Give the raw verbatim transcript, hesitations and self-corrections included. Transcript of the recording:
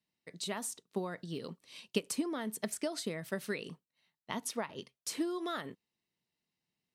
just for you. Get two months of Skillshare for free. That's right, two months.